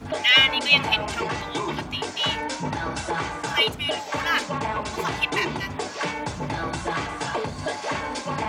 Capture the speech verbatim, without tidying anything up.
หน้านี่ก็ยังเห็นทำตัวปกติดีใครจะไปรู้ล่ะว่าเขาคิดแบบนั้น